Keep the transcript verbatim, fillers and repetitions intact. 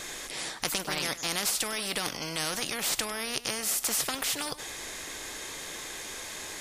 I think right. when you're in a story, you don't know that your story is dysfunctional.